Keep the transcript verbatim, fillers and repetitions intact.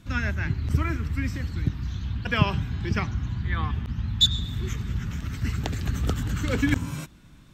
待ってください。とりあえず普通にして普通に。待てよ。よいしょ。いいよ。